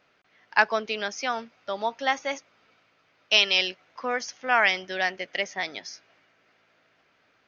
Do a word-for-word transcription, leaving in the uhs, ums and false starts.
A continuación, tomó clases en el Cours Florent durante tres años.